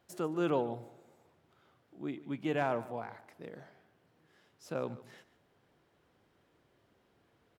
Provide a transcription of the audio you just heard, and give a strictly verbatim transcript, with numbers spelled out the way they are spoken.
just a little, we, we get out of whack there. So